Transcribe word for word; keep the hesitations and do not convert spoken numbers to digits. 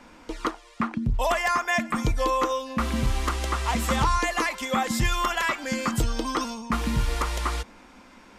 Oh yeah, make we go. I say I like you as you like me too.